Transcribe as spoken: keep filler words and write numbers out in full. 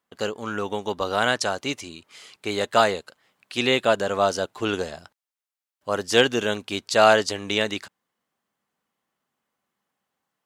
کر ان لوگوں کو بھگانا چاہتی تھی کہ یکایک قلعے کا دروازہ کھل گیا اور زرد رنگ کی چار جھنڈیاں دکھا